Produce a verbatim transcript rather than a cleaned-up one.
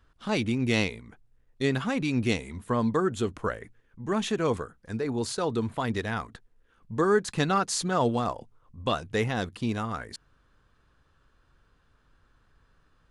Hiding game. In hiding game from birds of prey, brush it over and they will seldom find it out. Birds cannot smell well, but they have keen eyes.